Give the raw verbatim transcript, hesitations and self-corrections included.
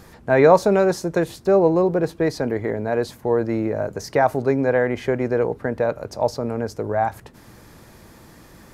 Now you also notice that there's still a little bit of space under here, and that is for the, uh, the scaffolding that I already showed you that it will print out. It's also known as the raft.